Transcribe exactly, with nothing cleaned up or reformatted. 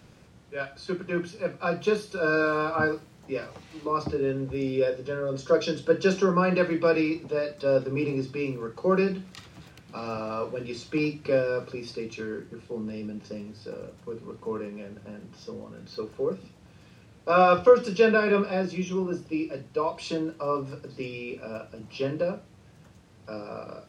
Yeah, super dupes. I just, uh, I yeah, lost it in the uh, the general instructions, but just to remind everybody that uh, the meeting is being recorded. Uh, when you speak, uh, please state your, your full name and things uh, for the recording and, and so on and so forth. Uh, first agenda item, as usual, is the adoption of the uh, agenda. Uh,